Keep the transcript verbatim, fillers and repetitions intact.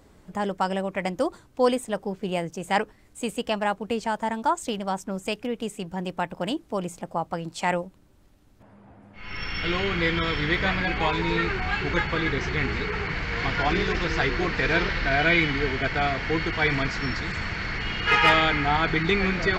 అద్దాలు పగలగొట్టడంతో పోలీసులకు ఫిర్యాదు చేశారు. సీసీ కెమెరా ఫుటేజ్ ఆధారంగా శ్రీనివాస్ను సెక్యూరిటీ సిబ్బంది పట్టుకుని పోలీసులకు అప్పగించారు. హలో, నేను వివేకానంద కాలనీ కూకట్పల్లి రెసిడెంట్ని. మా కాలనీలో ఒక సైకో టెర్రర్ తయారైంది ఒక గత ఫోర్ టు ఫైవ్ మంత్స్ నుంచి. ఒక నా బిల్డింగ్ నుంచే